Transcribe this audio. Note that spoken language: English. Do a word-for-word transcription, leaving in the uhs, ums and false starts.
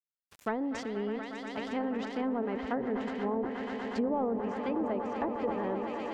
friend to me. I can't understand why my partner just won't do all of these things I expect of them.